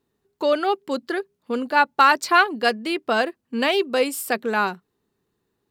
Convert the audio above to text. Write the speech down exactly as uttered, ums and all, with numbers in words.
कोनो पुत्र हुनका पाछाँ गद्दी पर नहि बैसि सकलाह।